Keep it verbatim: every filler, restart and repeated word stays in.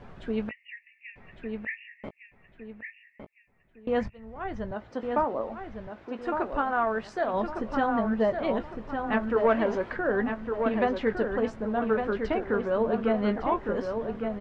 He has been wise enough to follow. We took upon ourselves to tell him that if, after what has occurred, he ventured to place the member for Tankerville again in office,